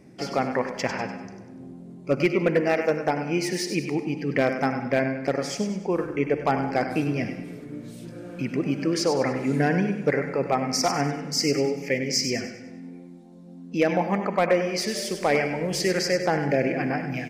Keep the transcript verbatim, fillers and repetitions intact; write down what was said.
bukan roh jahat. Begitu mendengar tentang Yesus, ibu itu datang dan tersungkur di depan kakinya. Ibu itu seorang Yunani berkebangsaan Siro-Fenisia. Ia mohon kepada Yesus supaya mengusir setan dari anaknya.